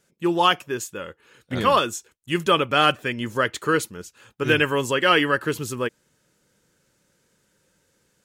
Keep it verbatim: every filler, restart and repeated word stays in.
You'll like this, though, because yeah. you've done a bad thing. You've wrecked Christmas. But then mm. everyone's like, oh, you wrecked Christmas. I'm like,